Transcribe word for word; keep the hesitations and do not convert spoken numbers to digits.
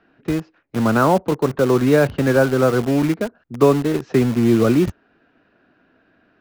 emanados por Contraloría General de la República, donde se individualiza